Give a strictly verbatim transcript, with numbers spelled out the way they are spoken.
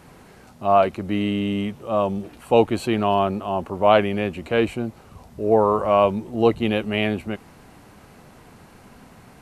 Uh, it could be um, focusing on, on providing education or um, looking at management.